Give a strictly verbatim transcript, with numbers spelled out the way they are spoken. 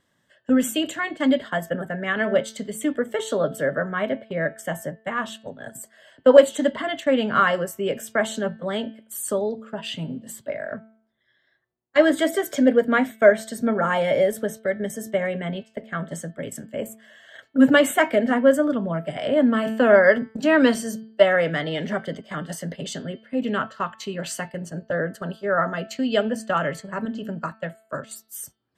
who received her intended husband with a manner which to the superficial observer might appear excessive bashfulness, but which to the penetrating eye was the expression of blank, soul-crushing despair. "I was just as timid with my first as Maria is," whispered Missus Berrymenny to the Countess of Brazenface. "With my second I was a little more gay, and my third—" "Dear Missus Berrymenny," interrupted the Countess impatiently, "pray do not talk to your seconds and thirds when here are my two youngest daughters who haven't even got their firsts."